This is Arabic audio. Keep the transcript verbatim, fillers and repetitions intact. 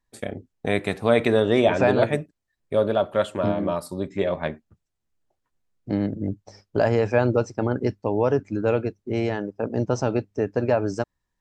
فعلا هي كانت هوايه كده غيه عند وفعلا. الواحد، يقعد يلعب كراش مع مع صديق ليه او حاجه. امم لا، هي فعلا دلوقتي كمان ايه اتطورت لدرجه ايه، يعني فاهم انت اصلا لو جيت ترجع بالزمن